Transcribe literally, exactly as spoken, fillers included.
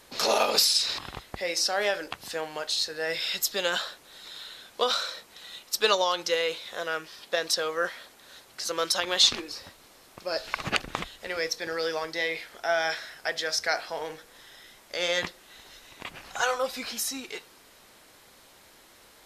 Close. Hey, sorry I haven't filmed much today. It's been a, well, it's been a long day, and I'm bent over because I'm untying my shoes. But anyway, it's been a really long day. Uh, I just got home, and I don't know if you can see it.